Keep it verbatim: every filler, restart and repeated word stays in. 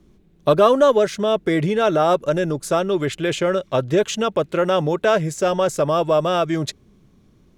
અગાઉના વર્ષમાં પેઢીના લાભ અને નુકસાનનું વિશ્લેષણ અધ્યક્ષના પત્રના મોટા હિસ્સામાં સમાવવામાં આવ્યું છે.